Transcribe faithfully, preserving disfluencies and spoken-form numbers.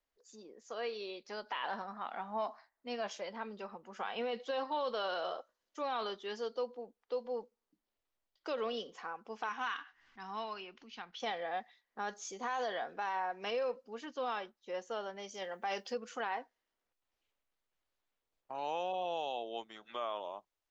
几，所以就打得很好。然后那个谁他们就很不爽，因为最后的重要的角色都不都不各种隐藏不发话，然后也不想骗人，然后其他的人吧，没有不是重要角色的那些人吧，又推不出来。哦，我明白了。